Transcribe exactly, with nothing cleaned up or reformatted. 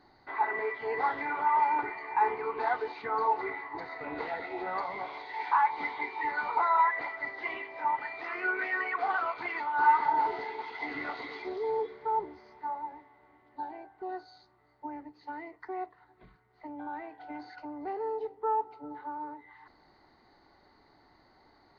How to make it on your own, and you'll never show weakness for letting go. I give you too hard, it seems so, but do you really want to be alone? You'll be feeling from the start, like this, with a tight grip, then my kiss can mend your broken heart.